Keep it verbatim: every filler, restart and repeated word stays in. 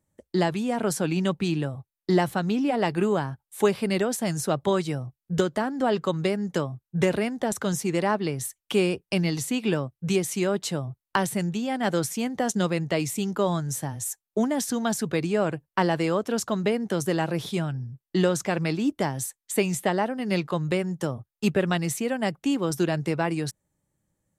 La vía Rosolino Pilo. La familia Lagrua fue generosa en su apoyo, dotando al convento de rentas considerables que, en el siglo dieciocho, ascendían a doscientas noventa y cinco onzas, una suma superior a la de otros conventos de la región. Los carmelitas se instalaron en el convento y permanecieron activos durante varios años.